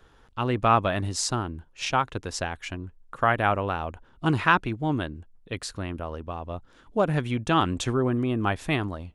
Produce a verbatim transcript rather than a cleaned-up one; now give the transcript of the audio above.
Ali Baba and his son, shocked at this action, cried out aloud. "Unhappy woman!" exclaimed Ali Baba, "what have you done to ruin me and my family?"